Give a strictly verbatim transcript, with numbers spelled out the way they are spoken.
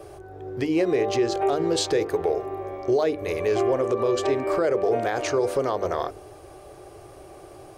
The image is unmistakable. Lightning is one of the most incredible natural phenomena.